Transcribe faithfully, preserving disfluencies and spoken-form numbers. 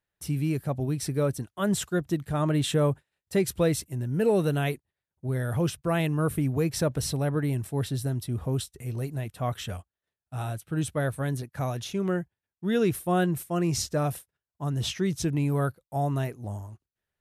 T V a couple weeks ago. It's an unscripted comedy show. It takes place in the middle of the night where host Brian Murphy wakes up a celebrity and forces them to host a late-night talk show. Uh, it's produced by our friends at College Humor. Really fun, funny stuff on the streets of New York all night long.